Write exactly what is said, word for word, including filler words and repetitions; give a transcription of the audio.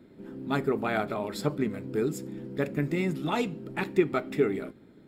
microbiota or supplement pills that contains live active bacteria